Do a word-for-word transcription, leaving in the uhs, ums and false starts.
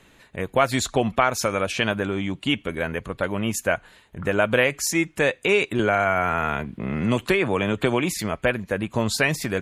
eh, quasi scomparsa dalla scena dello U K I P, grande protagonista della Brexit, e la notevole, notevolissima perdita di consensi del